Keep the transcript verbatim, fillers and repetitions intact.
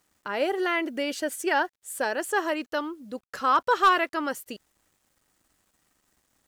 ऐर्लेण्ड्देशस्य सरसहरितं दुःखापहारकम् अस्ति।